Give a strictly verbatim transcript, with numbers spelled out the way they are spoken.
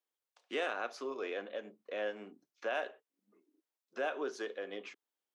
Yeah, absolutely. And and and that that was an interesting